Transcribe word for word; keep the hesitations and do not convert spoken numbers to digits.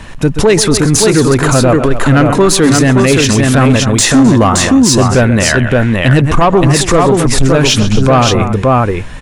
The place was considerably cut up, and on closer examination we found that two lions had been there, and had probably struggled for possession of the body.